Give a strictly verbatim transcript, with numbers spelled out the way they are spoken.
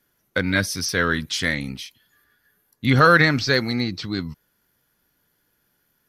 a necessary change. You heard him say we need to ev-